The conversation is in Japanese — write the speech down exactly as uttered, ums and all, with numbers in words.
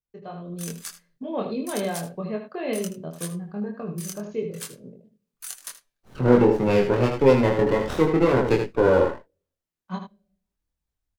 てたのに、もう今やごひゃくえんだとなかなか難しいですよね。そうですね、ごひゃくえんだと学食でも結構あ